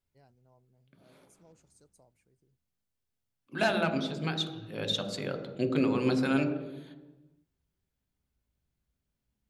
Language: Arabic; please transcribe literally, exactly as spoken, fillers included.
يعني نوعا ما آه، اسماء وشخصيات صعب شويتين. لا لا لا، مش اسماء شخ- شخصيات، ممكن نقول مثلا